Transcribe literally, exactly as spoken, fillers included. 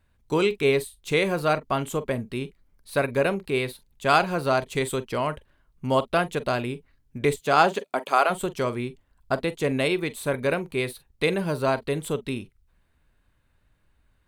ਕੁੱਲ ਕੇਸ ਛੇ ਹਜ਼ਾਰ ਪੰਜ ਸੌ ਪੈਂਤੀ, ਸਰਗਰਮ ਕੇਸ ਚਾਰ ਹਜ਼ਾਰ ਛੇ ਸੌ ਚੋਂਹਠ, ਮੌਤਾਂ ਚਤਾਲੀ, ਡਿਸਚਾਰਜਡ ਅਠਾਰਾਂ ਸੌ ਚੌਵੀ ਅਤੇ ਚੇਨਈ ਵਿੱਚ ਸਰਗਰਮ ਕੇਸ ਤਿੰਨ ਹਜ਼ਾਰ ਤਿੰਨ ਸੌ ਤੀਹ।